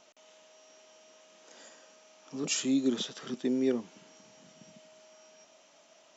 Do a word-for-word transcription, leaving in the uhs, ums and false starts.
лучшие игры с открытым миром